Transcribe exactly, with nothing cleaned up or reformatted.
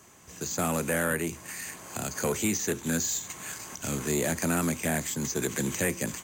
The solidarity, uh, cohesiveness of the economic actions that have been taken.